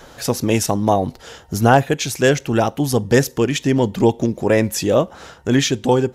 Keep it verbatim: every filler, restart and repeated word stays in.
с Mason Mount. Знаеха, че следващото лято за без пари ще има друга конкуренция. Нали, ще дойде